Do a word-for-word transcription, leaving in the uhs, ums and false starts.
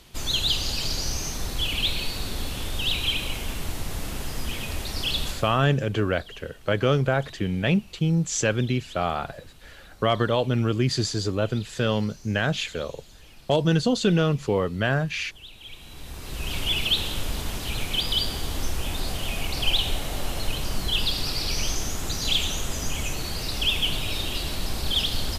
Find a director by going back to nineteen seventy-five. Robert Altman releases his eleventh film, Nashville. Altman is also known for MASH,